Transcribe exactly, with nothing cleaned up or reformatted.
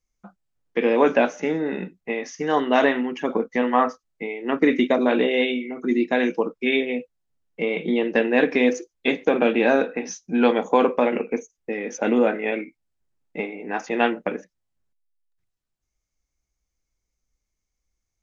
pero de vuelta, sin, eh, sin ahondar en mucha cuestión más, eh, no criticar la ley, no criticar el porqué, eh, y entender que es, esto en realidad es lo mejor para lo que es eh, salud a nivel eh, nacional, me parece.